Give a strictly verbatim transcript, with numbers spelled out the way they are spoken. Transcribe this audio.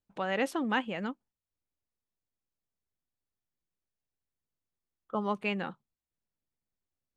Poderes son magia, ¿no? Como que no.